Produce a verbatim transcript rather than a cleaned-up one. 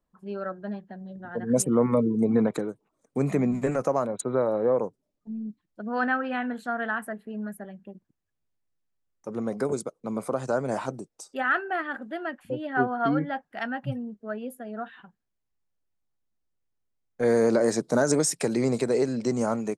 دي وربنا يتمم له على الناس خير. اللي هم مننا كده. وانت آمين. مننا طبعا يا استاذه يارا. مم. طب هو ناوي يعمل شهر العسل فين مثلا كده؟ طب لما يتجوز بقى، لما الفرح يتعمل هيحدد. يا عم هخدمك بس فيها وهقول في لك أماكن كويسة يروحها. آه لا يا ست، انا عايزك بس تكلميني كده، ايه الدنيا عندك؟